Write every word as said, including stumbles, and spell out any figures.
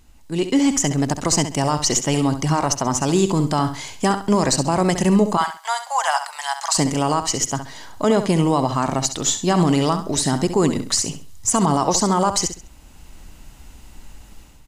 Yli yhdeksänkymmentä prosenttia lapsista ilmoitti harrastavansa liikuntaa ja nuorisobarometrin mukaan noin kuusikymmentä prosentilla lapsista on jokin luova harrastus ja monilla useampi kuin yksi. Samalla osana lapsista